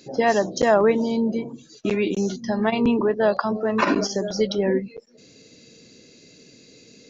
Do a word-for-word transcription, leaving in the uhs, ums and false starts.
byarabyawe n'indi ibi in determining whether a company is subsidiary